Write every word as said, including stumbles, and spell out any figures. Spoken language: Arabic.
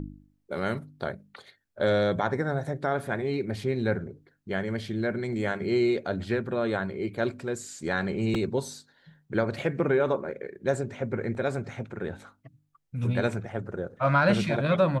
تمام طيب. آه بعد كده محتاج تعرف يعني ايه ماشين ليرنينج. يعني ايه ماشين ليرنينج؟ يعني ايه الجبرا؟ يعني ايه كالكلس؟ يعني ايه؟ بص، لو بتحب الرياضه لازم تحب، انت لازم تحب الرياضه. انت جميل. لازم تحب الرياضه. اه لازم معلش، تعرف الرياضة